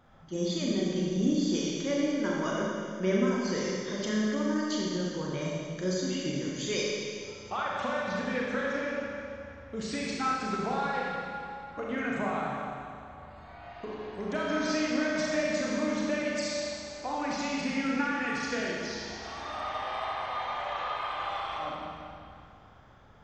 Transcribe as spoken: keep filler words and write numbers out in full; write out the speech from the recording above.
Genshin Nandi Kelly Nawar, Mematsu, Hajan Dona Chindrukone, Gasushu Yoshe. I pledge to be a president who seeks not to divide, but unify. Who, who doesn't see red states and blue states, only sees the United States.